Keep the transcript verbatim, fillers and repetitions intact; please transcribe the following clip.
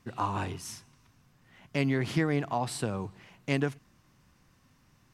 your eyes and your hearing also. And of